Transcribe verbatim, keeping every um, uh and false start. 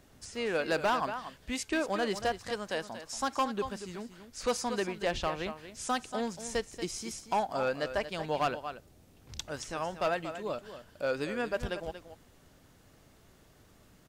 c'est euh, la barre, puisque on a des stats très intéressantes. cinquante de précision, soixante d'habileté à charger, cinq, onze, sept et six en euh, attaque et en morale. Euh, c'est vraiment pas mal du tout. Euh, vous avez vu même batterie de la